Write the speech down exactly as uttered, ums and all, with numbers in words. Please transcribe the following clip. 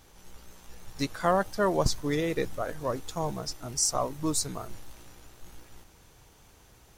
The character was created by Roy Thomas and Sal Buscema.